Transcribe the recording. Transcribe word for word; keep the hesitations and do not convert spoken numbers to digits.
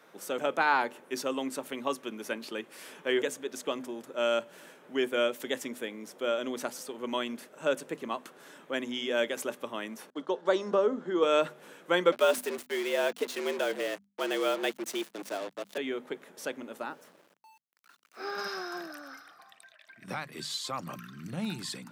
So her bag is her long-suffering husband, essentially, who gets a bit disgruntled uh, with uh, forgetting things, but and always has to sort of remind her to pick him up when he uh, gets left behind. We've got Rainbow, who uh, Rainbow burst in through the uh, kitchen window here when they were making tea for themselves. I'll show you a quick segment of that. That is some amazing